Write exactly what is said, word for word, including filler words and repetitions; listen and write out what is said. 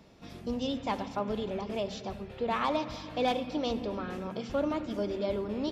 indirizzato a favorire la crescita culturale e l'arricchimento umano e formativo degli alunni